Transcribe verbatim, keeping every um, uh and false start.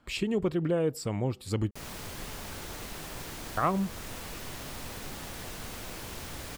вообще не употребляется, можете забыть. Там.